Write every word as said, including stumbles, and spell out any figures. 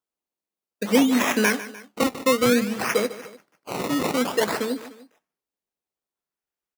Vieillissement, quatre-vingt-dix-sept, cinq cent soixante,